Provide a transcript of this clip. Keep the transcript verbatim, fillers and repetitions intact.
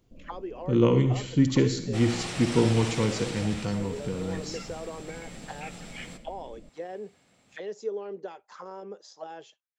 Allowing switches gives people more choice at any time of their lives. Miss out on that at all. Again, fantasy alarm dot com slash